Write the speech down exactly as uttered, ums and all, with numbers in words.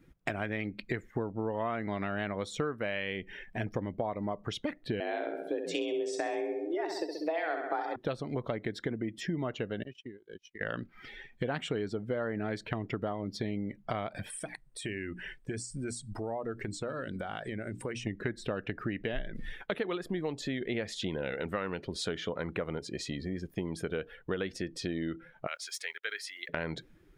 And I think if we're relying on our analyst survey and from a bottom-up perspective, the team is saying, yes, it's there, but it doesn't look like it's going to be too much of an issue this year. It actually is a very nice counterbalancing uh, effect to this this broader concern that, you know, inflation could start to creep in. Okay, well, let's move on to E S G now, environmental, social, and governance issues. These are themes that are related to uh, sustainability and